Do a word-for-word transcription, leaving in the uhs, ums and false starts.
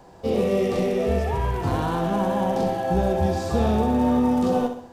I love you so.